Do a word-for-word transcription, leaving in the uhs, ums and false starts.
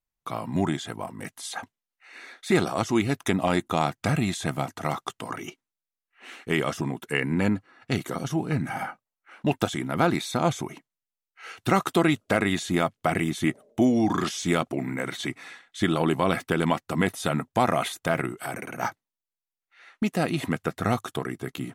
rankka, muriseva metsä. Siellä asui hetken aikaa tärisevä traktori. Ei asunut ennen, eikä asu enää, mutta siinä välissä asui. Traktori tärisi ja pärisi, puursi ja punnersi, sillä oli valehtelematta metsän paras täryärrä. Mitä ihmettä traktori teki